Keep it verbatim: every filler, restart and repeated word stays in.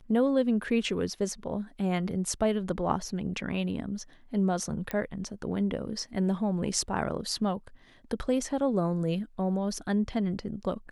No living creature was visible, and in spite of the blossoming geraniums and muslin curtains at the windows and the homely spiral of smoke, the place had a lonely, almost untenanted look.